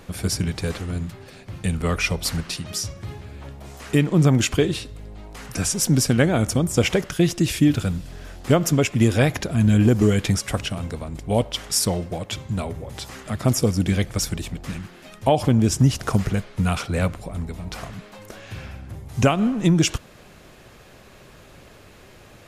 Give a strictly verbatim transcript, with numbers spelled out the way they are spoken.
Facilitatorin in Workshops mit Teams. In unserem Gespräch, das ist ein bisschen länger als sonst, da steckt richtig viel drin. Wir haben zum Beispiel direkt eine Liberating Structure angewandt. What, so what, now what. Da kannst du also direkt was für dich mitnehmen. Auch wenn wir es nicht komplett nach Lehrbuch angewandt haben. Dann im Gespräch